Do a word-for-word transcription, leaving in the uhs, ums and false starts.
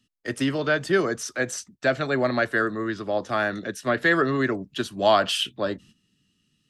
It's Evil Dead two. It's it's definitely one of my favorite movies of all time. It's my favorite movie to just watch. Like,